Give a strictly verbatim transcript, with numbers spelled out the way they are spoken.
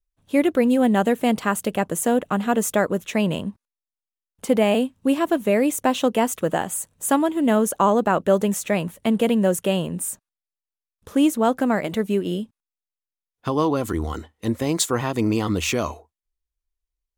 Here to bring you another fantastic episode on how to start with training. Today, we have a very special guest with us, someone who knows all about building strength and getting those gains. Please welcome our interviewee. Hello everyone, and thanks for having me on the show.